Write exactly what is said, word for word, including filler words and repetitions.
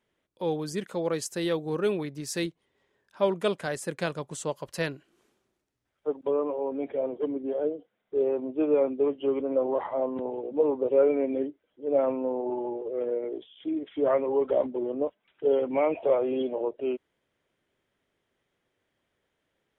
oo wasiirka waraystay ayaa ugu horreyn weydiisay howlgalka ay sarkaalka ku soo qabteen. rag badan oo ninkaan ka mid yahay muddadaan daba joognana waxaanu mar walba raadinaynay inaanu si fiican uga gacan budino maanta ayay noqotay